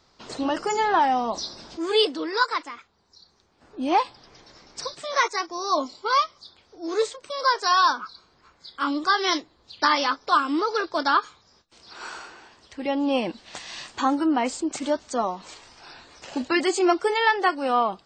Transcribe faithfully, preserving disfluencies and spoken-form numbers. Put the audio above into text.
정말 큰일 나요. 우리 놀러 가자. 예? 소풍 가자고. 어? 우리 소풍 가자. 안 가면 나 약도 안 먹을 거다. 도련님, 방금 말씀드렸죠. 곱불 드시면 큰일 난다고요.